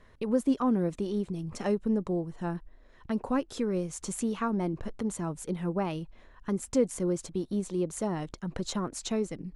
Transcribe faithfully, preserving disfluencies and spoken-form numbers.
It was the honour of the evening to open the ball with her, and quite curious to see how men put themselves in her way, and stood so as to be easily observed and perchance chosen.